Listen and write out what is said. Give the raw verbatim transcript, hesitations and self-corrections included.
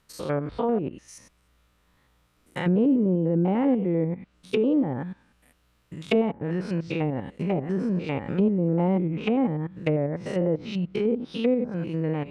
or employees. Immediately, the manager, Gina, Jan, this is Jana, yeah, this is Jana, immediately the manager, Jana, there, said that she did hear something the next